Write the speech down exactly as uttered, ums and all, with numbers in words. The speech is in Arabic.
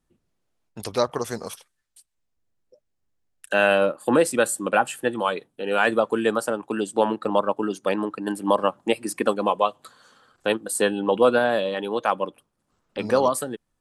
انت بتلعب كوره فين اصلا؟ آه خماسي، بس ما بلعبش في نادي معين يعني، عادي بقى كل مثلا كل اسبوع، ممكن مره كل اسبوعين ممكن ننزل مره نحجز كده ونجمع بعض. فاهم؟ بس الموضوع ده يعني متعه برضه. لا الجو لا. اصلا